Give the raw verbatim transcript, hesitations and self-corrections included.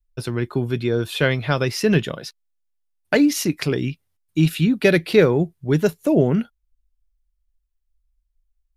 has a really cool video of showing how they synergize. Basically, if you get a kill with a Thorn,